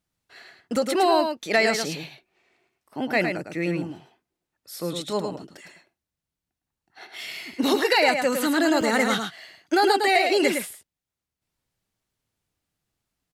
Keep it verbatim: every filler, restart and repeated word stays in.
どっちも嫌いだし、今回の学級委員も掃除当番だって。僕がやって収まるのであれば何だっていいんです。